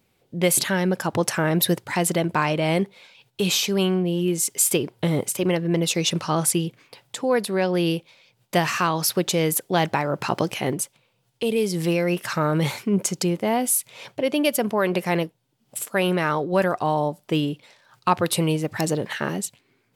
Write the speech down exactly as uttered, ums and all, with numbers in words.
this time a couple times with President Biden issuing these state, uh, statement of administration policy towards really the House, which is led by Republicans. It is very common to do this, but I think it's important to kind of frame out what are all the opportunities the president has.